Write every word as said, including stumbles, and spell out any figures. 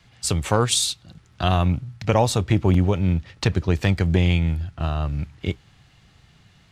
some firsts, um, but also people you wouldn't typically think of being um,